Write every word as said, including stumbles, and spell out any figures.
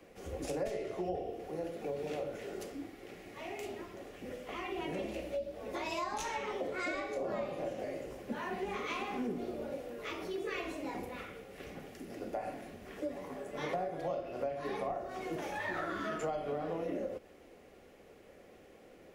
Today, cool. We have to go get ours. I already have it. I already have it. I already have one. Oh, yeah, I have one. I keep mine in the back. In the back? In the back of what? In the back of your car? You drive around all year?